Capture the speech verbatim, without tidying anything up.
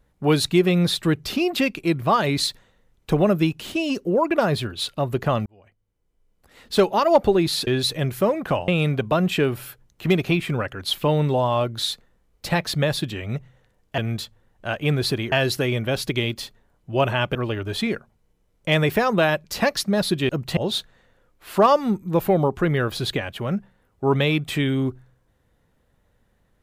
was giving strategic advice to one of the key organizers of the convoy. So Ottawa police and phone call contained a bunch of communication records, phone logs, text messaging, and uh, in the city as they investigate what happened earlier this year. And they found that text messages obtained from the former Premier of Saskatchewan were made to